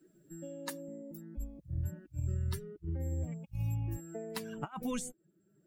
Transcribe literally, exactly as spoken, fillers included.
Apus